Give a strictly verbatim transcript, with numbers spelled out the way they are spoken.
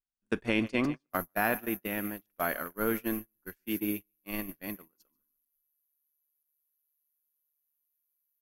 The paintings are badly damaged by erosion, graffiti, and vandalism.